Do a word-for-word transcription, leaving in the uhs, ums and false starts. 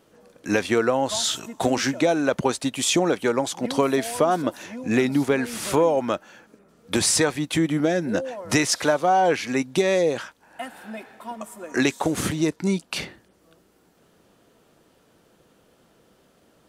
La violence conjugale, la prostitution, la violence contre les femmes, les nouvelles formes de servitude humaine, d'esclavage, les guerres, les conflits ethniques.